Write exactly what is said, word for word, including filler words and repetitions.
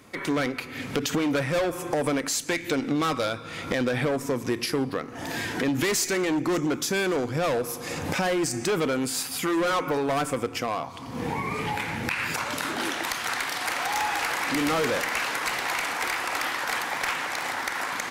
link between the health of an expectant mother and the health of their children. Investing in good maternal health pays dividends throughout the life of a child. You know that.